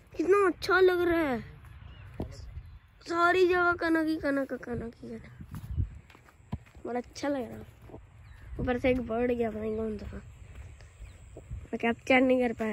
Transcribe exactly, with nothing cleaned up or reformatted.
कितना अच्छा लग रहा है, सारी जगह कनक ही कनक कनक ही कनक, बड़ा अच्छा लग रहा है। ऊपर से एक बर्ड गया, पता नहीं कौन था, मैं कैप्चर नहीं कर पाया।